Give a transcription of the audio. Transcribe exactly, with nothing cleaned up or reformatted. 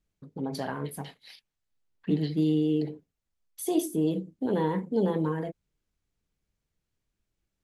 la maggioranza. Quindi sì, sì, non è, non è male.